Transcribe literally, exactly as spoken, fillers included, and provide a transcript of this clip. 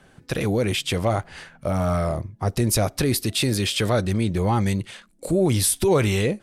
trei ore și ceva, uh, atenția, trei sute cincizeci ceva de mii de oameni cu istorie,